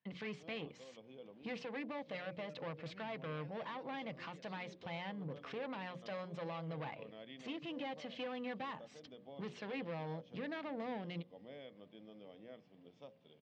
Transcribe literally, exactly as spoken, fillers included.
and free space. Your cerebral therapist or prescriber will outline a customized plan with clear milestones along the way, so you can get to feeling your best. With Cerebral, you're not alone in